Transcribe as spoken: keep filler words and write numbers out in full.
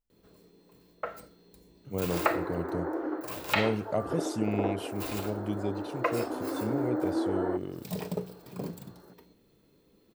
Ouais, non, je suis d'accord avec toi. Moi, je- après, si on, si on peut voir d'autres addictions, tu vois, effectivement, ouais, t'as ce,